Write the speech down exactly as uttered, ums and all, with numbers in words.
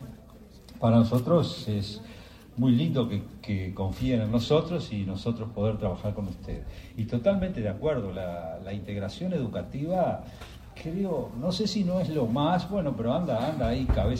Para nosotros es muy lindo que, que confíen en nosotros y nosotros poder trabajar con ustedes. Y totalmente de acuerdo, la, la integración educativa, creo, no sé si no es lo más, bueno, pero anda, anda ahí cabeza.